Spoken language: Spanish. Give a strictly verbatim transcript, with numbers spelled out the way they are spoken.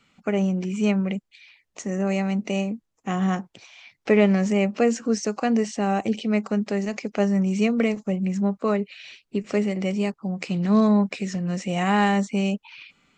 por ahí en diciembre. Entonces, obviamente, ajá. Pero no sé, pues justo cuando estaba, el que me contó eso que pasó en diciembre fue el mismo Paul. Y pues él decía como que no, que eso no se hace,